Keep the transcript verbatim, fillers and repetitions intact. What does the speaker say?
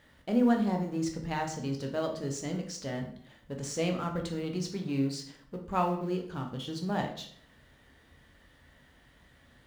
Anyone having these capacities developed to the same extent, with the same opportunities for use, would probably accomplish as much.